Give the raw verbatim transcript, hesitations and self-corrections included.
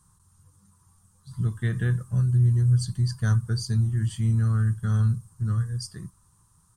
It is located on the university's campus in Eugene, Oregon, United States.